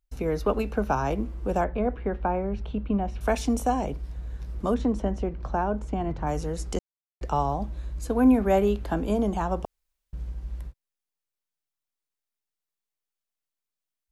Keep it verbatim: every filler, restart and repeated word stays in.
Atmosphere is what we provide, with our air purifiers keeping us fresh inside. Motion-sensored cloud sanitizers disinfect all, so when you're ready, come in and have a ball.